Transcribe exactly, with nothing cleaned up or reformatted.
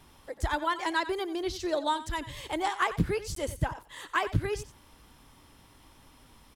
I want, and I've been in ministry a long time, and I preach this stuff. I preach